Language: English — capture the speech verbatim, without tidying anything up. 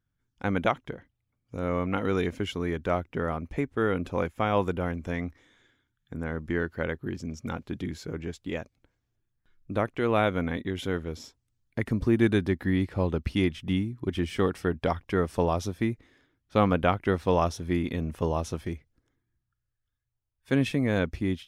I'm a doctor, though I'm not really officially a doctor on paper until I file the darn thing, and there are bureaucratic reasons not to do so just yet. Doctor Lavin at your service. I completed a degree called a P H D, which is short for Doctor of Philosophy, so I'm a Doctor of Philosophy in Philosophy. Finishing a P H